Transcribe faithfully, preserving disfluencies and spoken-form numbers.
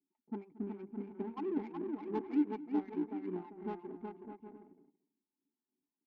Coming to me, coming to me. What do you think? What do you think?